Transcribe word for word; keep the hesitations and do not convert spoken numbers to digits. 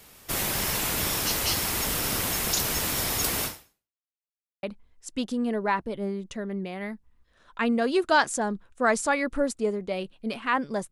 Speaking in a rapid and determined manner. I know you've got some, for I saw your purse the other day, and it hadn't less